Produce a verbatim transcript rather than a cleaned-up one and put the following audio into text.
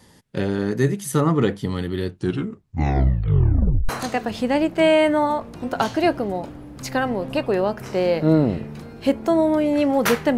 Ee, dedi ki sana bırakayım hani biletleri. なんかやっぱ左手の本当握力も力も結構弱くて、うん、ヘッドの重みにもう絶対